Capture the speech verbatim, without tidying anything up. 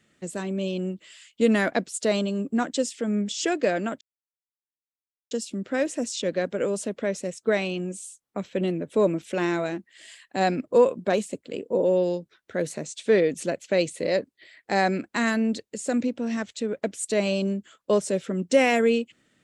As I mean, you know, abstaining not just from sugar, not just from processed sugar, but also processed grains, often in the form of flour, um, or basically all processed foods, let's face it. Um, and some people have to abstain also from dairy.